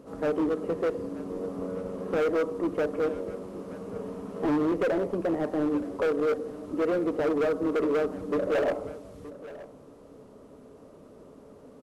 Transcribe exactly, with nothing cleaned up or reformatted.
writing the thesis, so I wrote two chapters. And he said anything can happen because uh, during which I worked, nobody worked before.